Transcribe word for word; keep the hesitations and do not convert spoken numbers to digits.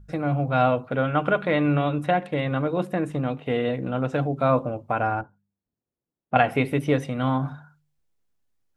Si no he jugado, pero no creo que no sea que no me gusten, sino que no los he jugado como para, para decir si sí o si no.